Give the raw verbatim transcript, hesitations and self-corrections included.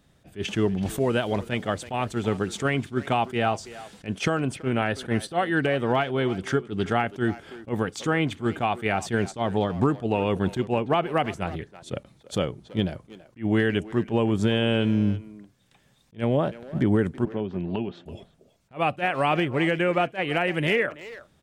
Fish Tour. But before that, I want to thank our sponsors over at Strange Brew Coffee House and Churn and Spoon Ice Cream. Start your day the right way with a trip to the drive-thru over at Strange Brew Coffee House here in Starkville, or Brupolo over in Tupelo. Robbie, Robbie's not here, so so you know, it'd be weird if Brupolo was in. You know what? It'd be weird if Brupolo was in Louisville. How about that, Robbie? What are you gonna do about that? You're not even here.